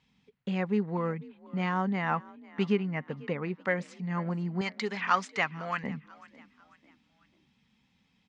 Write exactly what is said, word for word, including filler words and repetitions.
Every word. Now, now, beginning at the very first, you know, when he went to the house that morning.